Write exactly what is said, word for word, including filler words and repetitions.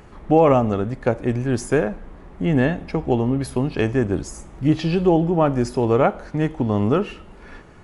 Bu oranlara dikkat edilirse yine çok olumlu bir sonuç elde ederiz. Geçici dolgu maddesi olarak ne kullanılır?